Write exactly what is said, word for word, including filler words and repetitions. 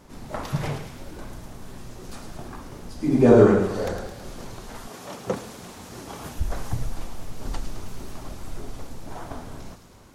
Let's be together in prayer.